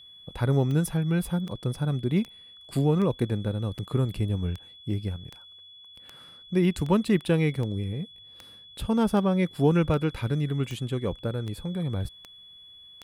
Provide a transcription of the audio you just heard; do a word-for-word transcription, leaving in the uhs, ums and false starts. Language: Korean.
다름없는 삶을 산 어떤 사람들이 구원을 얻게 된다는 어떤 그런 개념을 얘기합니다. 근데 이 두 번째 입장의 경우에 천하 사방에 구원을 받을 다른 이름을 주신 적이 없다는 이 성경의 말씀,